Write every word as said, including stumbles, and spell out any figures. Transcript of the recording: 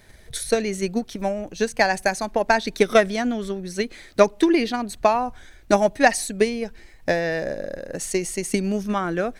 tout ça, les égouts qui vont jusqu'à la station de pompage et qui reviennent aux eaux usées. Donc, tous les gens du port n'auront plus à subir euh, ces, ces, ces mouvements-là.